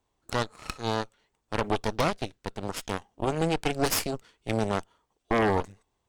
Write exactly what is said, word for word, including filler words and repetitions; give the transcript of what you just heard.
как работодатель, потому что он меня пригласил именно о